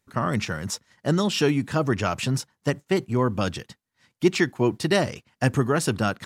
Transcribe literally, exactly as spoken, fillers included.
car insurance, and they'll show you coverage options that fit your budget. Get your quote today at Progressive dot